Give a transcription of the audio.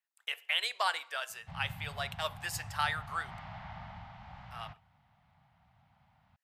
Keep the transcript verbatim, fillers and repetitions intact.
If anybody does it, I feel like, of this entire group, um,